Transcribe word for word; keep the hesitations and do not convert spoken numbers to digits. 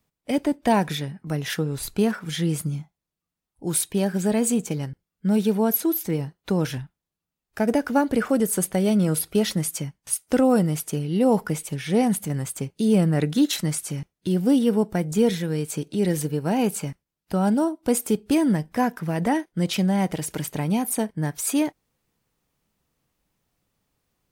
Это также большой успех в жизни. Успех заразителен, но его отсутствие тоже. Когда к вам приходит состояние успешности, стройности, легкости, женственности и энергичности, и вы его поддерживаете и развиваете, то оно постепенно, как вода, начинает распространяться на все